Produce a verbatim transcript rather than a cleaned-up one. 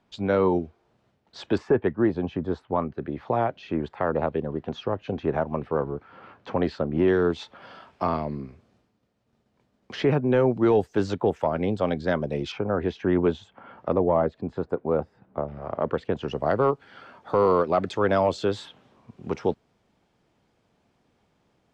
no specific reason. She just wanted to be flat. She was tired of having a reconstruction. She had had one for over twenty some years. Um, she had no real physical findings on examination. Her history was otherwise consistent with uh, a breast cancer survivor. Her laboratory analysis, which will